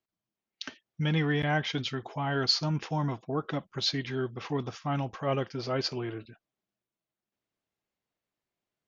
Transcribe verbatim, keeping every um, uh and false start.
Many reactions require some form of workup procedure before the final product is isolated.